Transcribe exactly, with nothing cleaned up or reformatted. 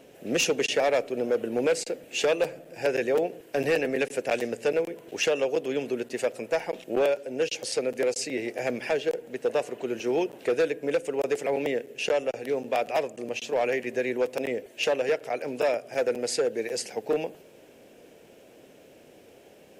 مشوا بالشعارات وإنما بالممارسة. إن شاء الله هذا اليوم أنهينا ملف التعليم الثانوي، وإن شاء الله غدوة يمضوا الاتفاق نتاعهم ونجحوا. السنة الدراسية هي أهم حاجة بتضافر كل الجهود. كذلك ملف الوظيفة العمومية إن شاء الله اليوم بعد عرض المشروع على الهيئة الإدارية الوطنية إن شاء الله يقع الإمضاء هذا المساء برئاسة الحكومة.